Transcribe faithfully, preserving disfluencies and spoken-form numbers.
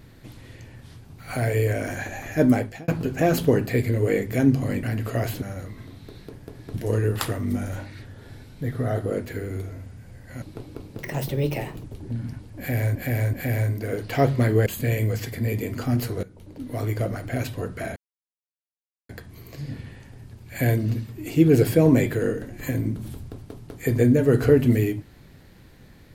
I uh, had my pa- passport taken away at gunpoint. I had to cross the border from uh, Nicaragua to uh, Costa Rica, and and and uh, talked my way staying with the Canadian consulate while he got my passport back. And he was a filmmaker, and it had never occurred to me